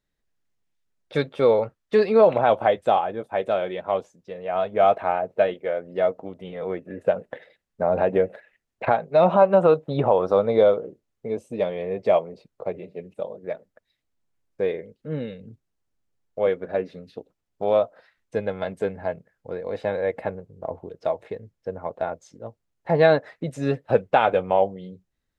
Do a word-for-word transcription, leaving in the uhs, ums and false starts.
就就就是因为我们还有拍照啊，就拍照有点耗时间，然后又要他在一个比较固定的位置上，然后他就他，然后他那时候低吼的时候，那个那个饲养员就叫我们快点先走，这样。对，嗯，我也不太清楚，不过真的蛮震撼的。我我现在在看老虎的照片，真的好大只哦，它像一只很大的猫咪，